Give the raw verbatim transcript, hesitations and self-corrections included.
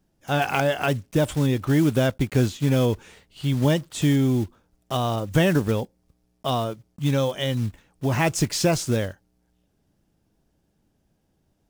I, I, I definitely agree with that because, you know, he went to uh, Vanderbilt, uh, you know, and had success there.